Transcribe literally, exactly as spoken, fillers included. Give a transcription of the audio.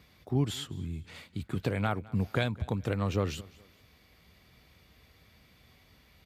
curso e, e que o treinar no campo, como treinou Jorge